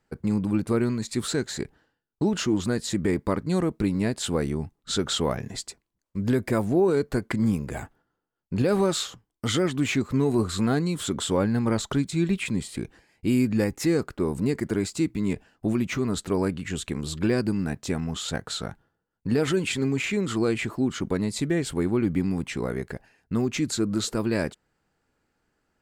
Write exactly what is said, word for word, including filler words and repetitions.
от неудовлетворенности в сексе. Лучше узнать себя и партнера, принять свою сексуальность. Для кого эта книга? Для вас, жаждущих новых знаний в сексуальном раскрытии личности, и для тех, кто в некоторой степени увлечен астрологическим взглядом на тему секса. Для женщин и мужчин, желающих лучше понять себя и своего любимого человека, научиться доставлять